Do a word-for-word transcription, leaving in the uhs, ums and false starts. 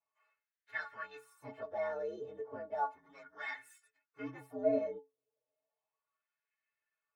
California's Central Valley and the Corn Belt in the Midwest. Through this lid,